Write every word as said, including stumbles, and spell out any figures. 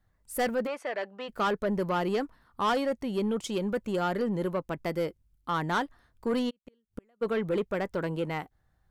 சர்வதேச ரக்பி கால்பந்து வாரியம் ஆயிரத்து எண்ணூற்று எண்பத்தி ஆறில் நிறுவப்பட்டது, ஆனால் குறியீட்டில் பிளவுகள் வெளிப்படத் தொடங்கின.